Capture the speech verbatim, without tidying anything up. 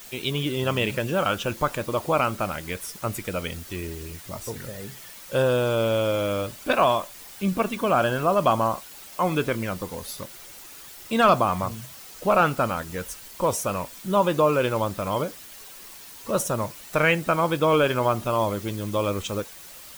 in, in America in generale c'è il pacchetto da quaranta nuggets anziché da venti classico. Okay. Eh, però in particolare nell'Alabama ha un determinato costo. In Alabama mm. quaranta nuggets costano nove dollari e novantanove, costano trentanove dollari e novantanove, quindi un dollaro